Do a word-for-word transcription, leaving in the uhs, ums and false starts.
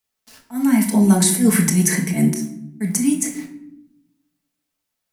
Anna heeft onlangs veel verdriet gekend. Verdriet